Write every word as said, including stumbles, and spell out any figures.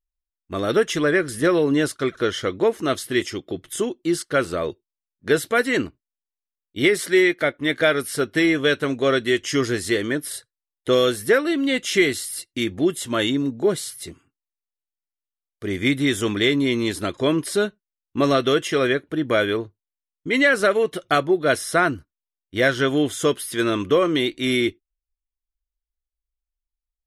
Молодой человек сделал несколько шагов навстречу купцу и сказал: «Господин, если, как мне кажется, ты в этом городе чужеземец, то сделай мне честь и будь моим гостем». При виде изумления незнакомца молодой человек прибавил: «Меня зовут Абу Гасан, я живу в собственном доме и